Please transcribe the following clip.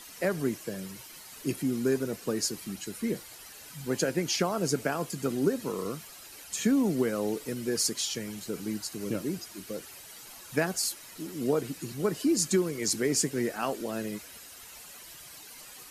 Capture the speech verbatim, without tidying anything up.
everything if you live in a place of future fear, which I think Sean is about to deliver to Will in this exchange that leads to what yeah. it leads to. But that's what he, what he's doing is basically outlining